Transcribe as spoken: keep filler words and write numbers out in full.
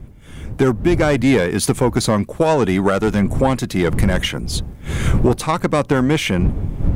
Their big idea is to focus on quality rather than quantity of connections. We'll talk about their mission